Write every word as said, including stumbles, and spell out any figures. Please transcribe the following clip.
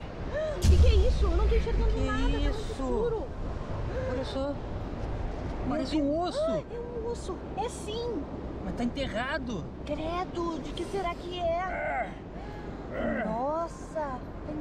O que, que é isso? Eu não tô enxergando que nada, isso? Tá muito escuro. Olha só. Parece um osso. Ah, é um osso. É sim. Mas tá enterrado. Credo, de que será que é? Nossa, tá